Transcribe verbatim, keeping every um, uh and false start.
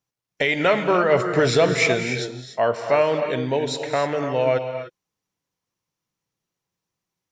A number of presumptions are found in most common law